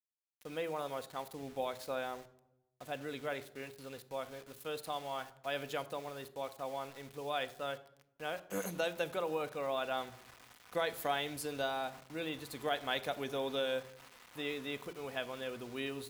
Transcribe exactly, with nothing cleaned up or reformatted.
for me, one of the most comfortable bikes. I, um, I've had really great experiences on this bike. The first time I, I ever jumped on one of these bikes, I won in Plouay. So, you know, they've, they've got to work all right. Um, great frames and uh, really just a great makeup with all the, the the equipment we have on there with the wheels,